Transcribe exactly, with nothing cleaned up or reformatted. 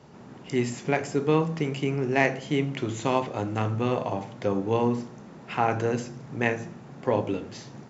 his flexible thinking led him to solve a number of the world's hardest math problems